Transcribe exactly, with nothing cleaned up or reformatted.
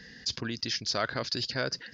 politischen Zaghaftigkeit,